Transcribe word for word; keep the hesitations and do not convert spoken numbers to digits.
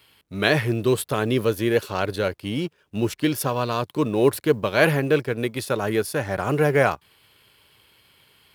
میں ہندوستانی وزیر خارجہ کی مشکل سوالات کو نوٹس کے بغیر ہینڈل کرنے کی صلاحیت سے حیران رہ گیا!